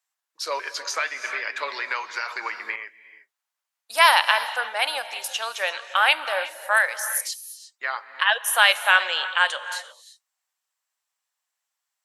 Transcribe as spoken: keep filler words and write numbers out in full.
So it's exciting to me. I totally know exactly what you mean. Yeah, and for many of these children, I'm their first yeah. outside family adult.